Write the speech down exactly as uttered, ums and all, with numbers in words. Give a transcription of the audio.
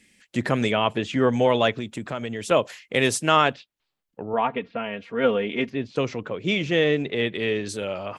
to come to the office, you are more likely to come in yourself. And it's not rocket science, really. It's it's social cohesion. It is uh,